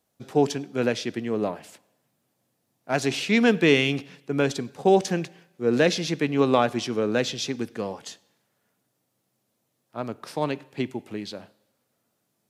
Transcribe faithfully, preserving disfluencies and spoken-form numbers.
important relationship in your life. As a human being, the most important relationship in your life is your relationship with God. I'm a chronic people pleaser.